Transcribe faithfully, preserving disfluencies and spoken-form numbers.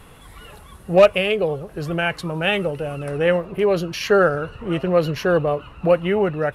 what angle is the maximum angle down there. They weren't, he wasn't sure, Ethan wasn't sure about what you would recommend.